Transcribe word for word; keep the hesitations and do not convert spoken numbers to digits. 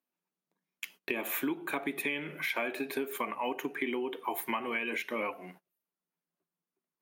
Der Flugkapitän schaltete von Autopilot auf manuelle Steuerung.